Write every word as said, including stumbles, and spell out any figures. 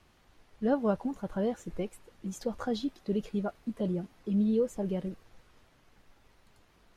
L'œuvre raconte à travers ses textes l'histoire tragique de l'écrivain italien Emilio Salgari.